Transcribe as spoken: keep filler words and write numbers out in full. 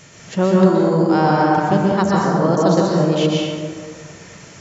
show you uh, different parts of the world, such as fish,